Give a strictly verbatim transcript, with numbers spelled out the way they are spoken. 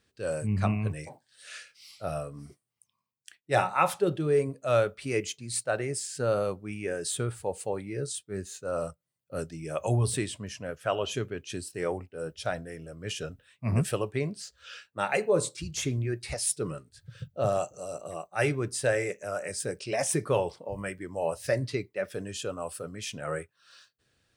uh, mm-hmm. company. Um, yeah, after doing uh, PhD studies, uh, we uh, served for four years with uh, uh, the uh, Overseas Missionary Fellowship, which is the old uh, China mission mm-hmm. in the Philippines. Now, I was teaching New Testament. Uh, uh, uh, I would say uh, as a classical or maybe more authentic definition of a missionary.